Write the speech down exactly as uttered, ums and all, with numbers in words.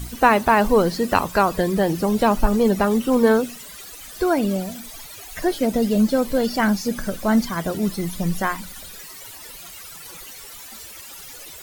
拜拜或者是祷告等等宗教方面的帮助呢？对耶，科学的研究对象是可观察的物质存在。